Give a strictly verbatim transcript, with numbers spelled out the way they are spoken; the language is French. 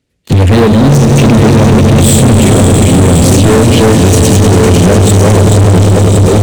Il réalise des films de son du siège destiné aux jeunes